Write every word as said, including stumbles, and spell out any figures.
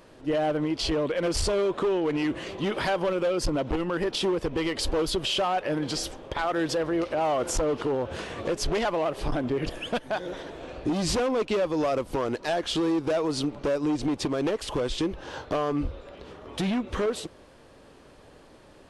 Yeah, the meat shield, and it's so cool when you you have one of those and the boomer hits you with a big explosive shot and it just powders every. Oh, it's so cool. It's we have a lot of fun, dude. You sound like you have a lot of fun. Actually, that was that leads me to my next question. Um, do you personally